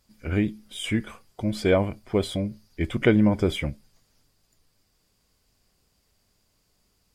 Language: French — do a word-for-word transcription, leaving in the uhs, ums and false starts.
Riz, sucre, conserves, poissons et toute l'alimentation.